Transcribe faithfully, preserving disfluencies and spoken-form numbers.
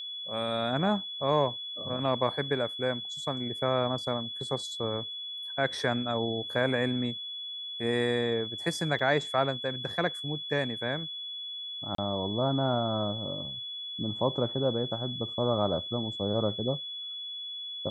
آه، انا اه اه. انا بحب الافلام خصوصا اللي فيها مثلا قصص آه، اكشن او خيال علمي. إيه، بتحس انك عايش في عالم تاني، بتدخلك في مود تاني، فاهم؟ آه والله انا من فتره كده بقيت احب اتفرج على افلام قصيره كده.